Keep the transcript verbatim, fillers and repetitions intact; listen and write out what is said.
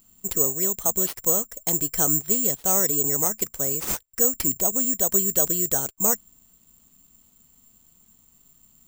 to a real published book and become the authority in your marketplace, go to w w w dot mark